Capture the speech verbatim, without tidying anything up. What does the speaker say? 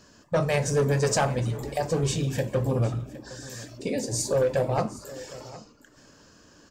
বা ম্যাক্স দেখবেন যে চার মিনিট, এত বেশি ইফেক্টও করবে না। ঠিক আছে, সো এটা বাদ।